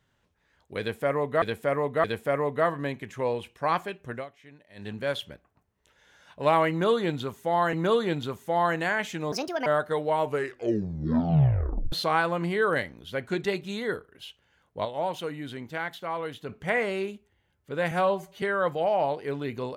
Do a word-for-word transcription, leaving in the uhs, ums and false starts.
where the federal, go- the, federal go- the federal government controls profit, production, and investment, allowing millions of foreign millions of foreign nationals into America while they oh, asylum hearings that could take years, while also using tax dollars to pay for the health care of all illegal